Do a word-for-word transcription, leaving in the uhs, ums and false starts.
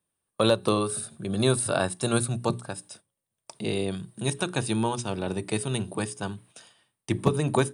Hola a todos, bienvenidos a este no es un podcast. Eh, en esta ocasión vamos a hablar de qué es una encuesta, tipos de encuestas